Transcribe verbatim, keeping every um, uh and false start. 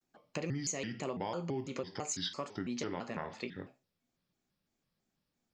Per me sei Italo Balbo di potassi scorte di gelata in Africa.